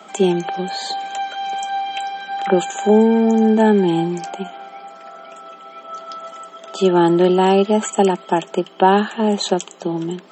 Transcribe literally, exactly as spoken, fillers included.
tiempos profundamente, llevando el aire hasta la parte baja de su abdomen.